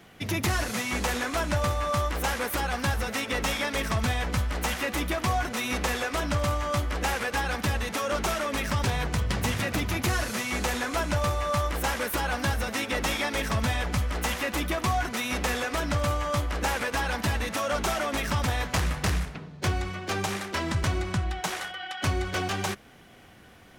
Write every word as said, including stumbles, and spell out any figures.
که کردی دل منو سر به سرم نزا دیگه دیگه میخوامت تیکه تیکه بردی دل منو در به درم کردی تو رو تو رو میخوامت تیکه تیکه کردی دل منو سر به سرم نزا دیگه دیگه میخوامت تیکه تیکه بردی دل منو در به درم کردی تو رو تو رو میخوامت